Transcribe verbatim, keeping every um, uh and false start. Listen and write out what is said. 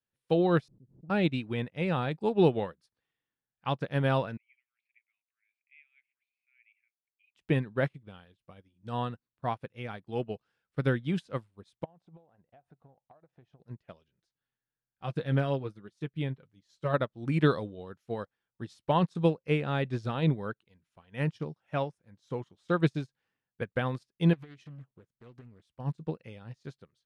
for Society win A I Global Awards. AltaML and the each been recognized by the non-profit A I Global for their use of responsible and ethical artificial intelligence. AltaML was the recipient of the Startup Leader Award for responsible A I design work in financial, health, and social services that balanced innovation with building responsible A I systems.